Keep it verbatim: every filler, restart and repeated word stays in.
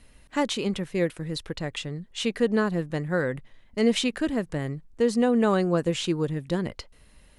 Had she interfered for his protection, she could not have been heard, and if she could have been, there's no knowing whether she would have done it.